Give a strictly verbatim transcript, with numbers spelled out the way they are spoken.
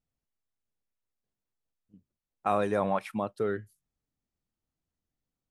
Ah, ele é um ótimo ator.